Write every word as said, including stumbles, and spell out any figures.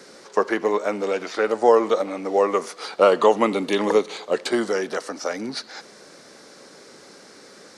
for people in the legislative world and in the world of uh, government and dealing with it are two very different things.